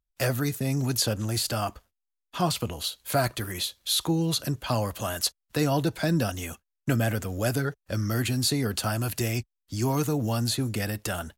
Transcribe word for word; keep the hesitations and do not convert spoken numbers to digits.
everything would suddenly stop. Hospitals, factories, schools, and power plants, they all depend on you. No matter the weather, emergency, or time of day, you're the ones who get it done.